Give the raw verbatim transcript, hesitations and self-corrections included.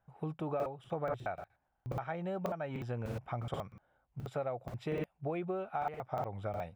हुलथुगाव सबाइ बाजार बाहायनो बानायो जोङो फांसन बोसोराव खनसे बयबो आइ आफा रंजानाय